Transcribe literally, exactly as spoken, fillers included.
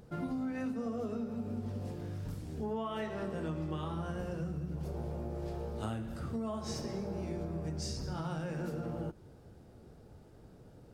River wider than a mile, I'm crossing you in style.